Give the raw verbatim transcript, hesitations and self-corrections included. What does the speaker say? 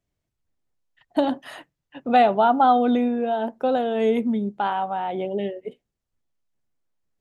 แบบว่าเมาเรือก็เลยมีปลามาเยอะเลย